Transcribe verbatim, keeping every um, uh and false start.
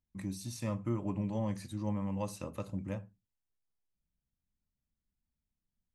que si c'est un peu redondant et que c'est toujours au même endroit, ça va pas trop me plaire.